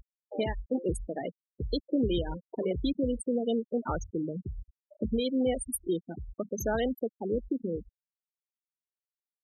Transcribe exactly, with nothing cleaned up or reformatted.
Her in Österreich. Ich bin Lea, Palliativmedizinerin in Ausbildung. Und neben mir ist Eva, Professorin für Palliativmedizin.